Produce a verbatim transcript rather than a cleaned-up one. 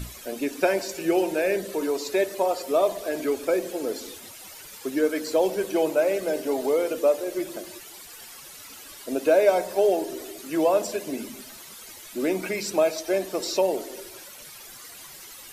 and give thanks to your name for your steadfast love and your faithfulness, for you have exalted your name and your word above everything. On the day I called, you answered me. You increased my strength of soul.